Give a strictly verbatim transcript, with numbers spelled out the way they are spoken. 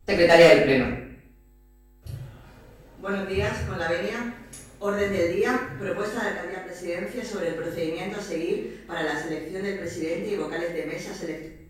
Secretaria del Pleno. Buenos días, con la venia. Orden del día, propuesta de la Alcaldía Presidencia sobre el procedimiento a seguir para la selección del presidente y vocales de mesas